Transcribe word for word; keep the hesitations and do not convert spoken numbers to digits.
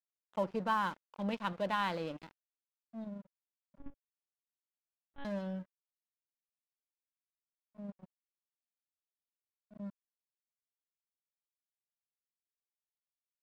เขาคิดว่าเขาไม่ทำก็ได้อะไรอย่างเงี้ย อืม เออ อืม อืม